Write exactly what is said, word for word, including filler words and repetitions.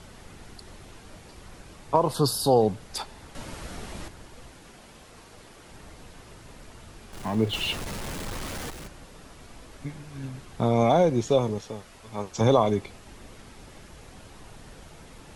حرف الصاد. معلش. آه عادي، سهلة سهلة، هسهلها عليك.